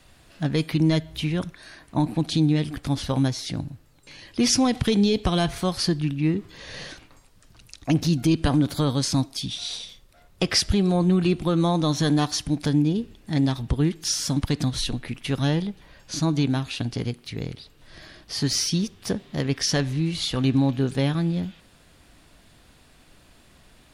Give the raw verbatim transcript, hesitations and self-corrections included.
avec une nature en continuelle transformation. Laissons imprégner par la force du lieu, guidés par notre ressenti. Exprimons-nous librement dans un art spontané, un art brut, sans prétention culturelle, sans démarche intellectuelle. Ce site, avec sa vue sur les monts d'Auvergne,